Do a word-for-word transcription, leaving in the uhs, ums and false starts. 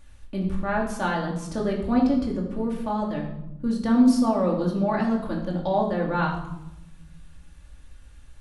in proud silence, till they pointed to the poor father, whose dumb sorrow was more eloquent than all their wrath.